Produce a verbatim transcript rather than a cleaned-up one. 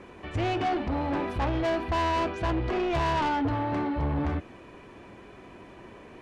Segelbuch, Falle, Fahrt, Santiano.